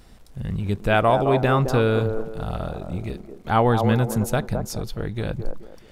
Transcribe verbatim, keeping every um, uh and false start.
And you get that all the way down to, uh, you get hours, minutes, and seconds, so it's very good.